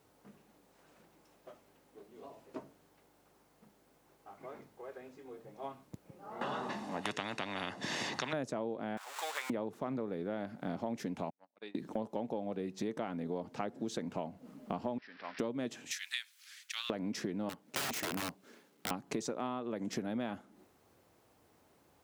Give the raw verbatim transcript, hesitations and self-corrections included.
各位弟兄姊妹平安。啊，要等一等啊！咁咧就誒，好、呃、高興又翻到嚟咧誒康全堂。我哋我講過，我哋自己家人嚟嘅喎，太古城堂啊，康全堂。仲有咩傳添？仲有靈傳喎，中傳喎。啊，其實啊，靈傳係咩啊？